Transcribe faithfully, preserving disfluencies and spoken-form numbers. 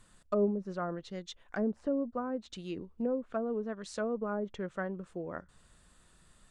"Oh, Missus Armitage, I am so obliged to you. No fellow was ever so obliged to a friend before."